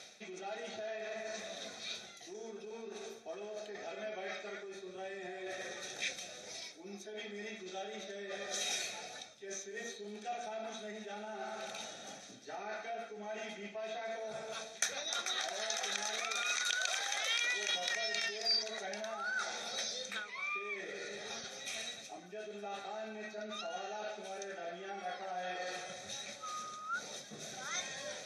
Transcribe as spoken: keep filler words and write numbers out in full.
गुजारिश है, दूर दूर पड़ोस के घर में बैठकर कोई सुन रहे हैं, उनसे भी मेरी गुजारिश है कि सिर्फ सुनकर खामोश नहीं जाना, जाकर तुम्हारी विपाशा को और तुम्हारे वो बब्बर शेर को कहना कि अमजदुल्लाह खान ने चंद सवालात तुम्हारे दरमियान रखा है।